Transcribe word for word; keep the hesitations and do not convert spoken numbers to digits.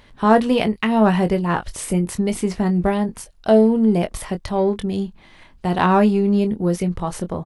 Hardly an hour had elapsed since Missus Van Brandt's own lips had told me that our union was impossible.